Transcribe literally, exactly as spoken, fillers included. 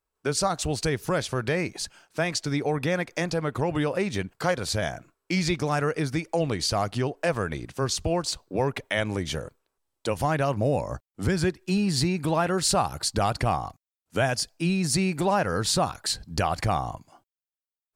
The socks will stay fresh for days, thanks to the organic antimicrobial agent Chitosan. Easy Glider is the only sock you'll ever need for sports, work, and leisure. To find out more, visit e z glider socks dot com. That's e z glider socks dot com.